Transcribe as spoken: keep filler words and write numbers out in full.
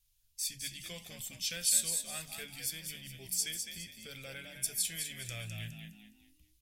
Si dedicò con successo anche al disegno di bozzetti per la realizzazione di medaglie.